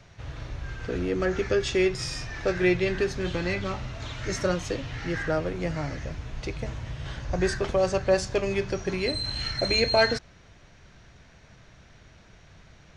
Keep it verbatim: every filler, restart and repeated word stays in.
तो ये multiple shades का ग्रेडियंट इसमें बनेगा, इस तरह से ये फ्लावर यहाँ आएगा। ठीक है, अब इसको थोड़ा सा प्रेस करूँगी तो फिर ये, अभी ये पार्ट